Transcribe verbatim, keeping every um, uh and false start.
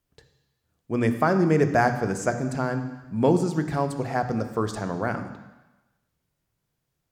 When they finally made it back for the second time, Moses recounts what happened the first time around.